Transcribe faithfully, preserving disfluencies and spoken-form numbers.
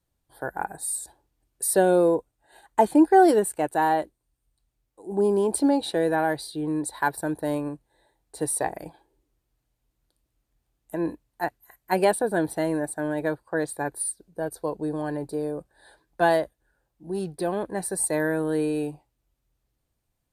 for us. So I think really this gets at, we need to make sure that our students have something to say. And I, I guess as I'm saying this, I'm like, of course, that's that's what we want to do. But we don't necessarily